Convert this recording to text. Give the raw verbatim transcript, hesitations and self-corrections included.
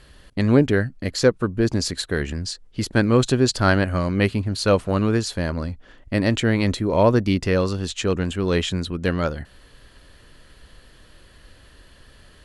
In winter, except for business excursions, he spent most of his time at home making himself one with his family and entering into all the details of his children's relations with their mother.